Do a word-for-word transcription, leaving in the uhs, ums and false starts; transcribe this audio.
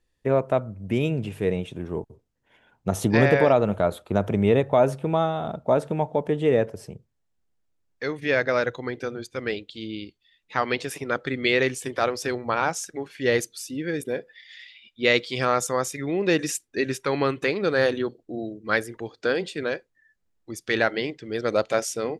ela tá bem diferente do jogo. Na segunda É, temporada, no caso, que na primeira é quase que uma, quase que uma cópia direta, assim. eu vi a galera comentando isso também, que realmente, assim, na primeira eles tentaram ser o máximo fiéis possíveis, né? E aí que em relação à segunda, eles eles estão mantendo, né, ali o, o mais importante, né? O espelhamento mesmo, a adaptação.